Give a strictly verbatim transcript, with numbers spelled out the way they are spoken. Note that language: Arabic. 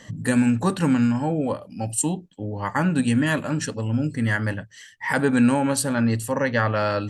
جا من كتر من ان هو مبسوط وعنده جميع الانشطه اللي ممكن يعملها. حابب ان هو مثلا يتفرج على